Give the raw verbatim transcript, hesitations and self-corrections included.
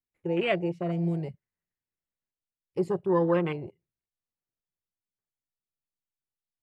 Creía que ella era inmune. Eso estuvo bueno. y-